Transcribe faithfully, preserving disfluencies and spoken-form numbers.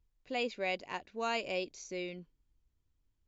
Place red at Y eight soon.